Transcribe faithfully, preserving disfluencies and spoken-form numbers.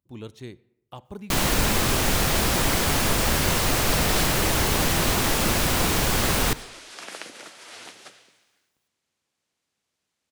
പുലർച്ചെ അപ്രതീക്ഷിത